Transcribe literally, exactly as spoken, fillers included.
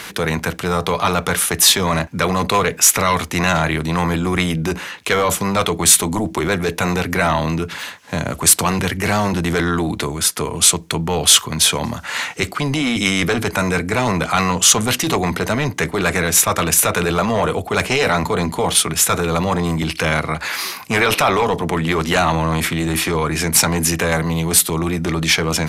Era interpretato alla perfezione da un autore straordinario di nome Lou Reed, che aveva fondato questo gruppo, i Velvet Underground, eh, questo underground di velluto, questo sottobosco, insomma. E quindi i Velvet Underground hanno sovvertito completamente quella che era stata l'estate dell'amore, o quella che era ancora in corso l'estate dell'amore in Inghilterra. In realtà loro proprio li odiavano, i figli dei fiori, senza mezzi termini. Questo Lou Reed lo diceva sen-